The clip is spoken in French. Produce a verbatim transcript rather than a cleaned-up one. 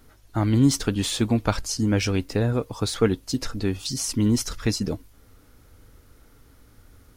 Un ministre du second parti majoritaire reçoit le titre de vice-ministre-président.